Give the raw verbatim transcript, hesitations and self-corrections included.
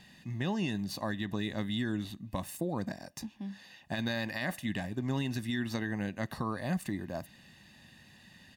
millions, arguably, of years before that. Mm-hmm. And then after you die, the millions of years that are going to occur after your death.